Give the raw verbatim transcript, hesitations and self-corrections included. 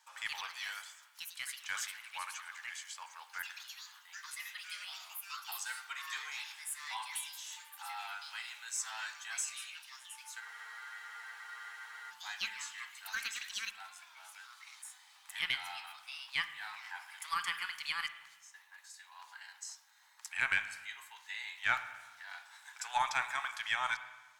People of the Earth. Jesse, Jesse, why don't you introduce yourself real quick? How's everybody doing? How's everybody doing? Long Beach. Uh, my name is uh, Jesse. Sir, five years here in two thousand six, two thousand eleven. And, uh, yeah, yeah, I'm happy. It's a long time coming, to be honest. Sitting next to uh, Lance. Yeah, man. It's a beautiful day. Yeah. Yeah. It's a long time coming, to be honest.